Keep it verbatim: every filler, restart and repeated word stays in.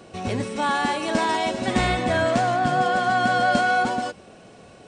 In the firelight, Fernando.